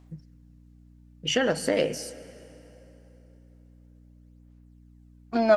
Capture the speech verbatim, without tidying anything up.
Yo lo sé eso. No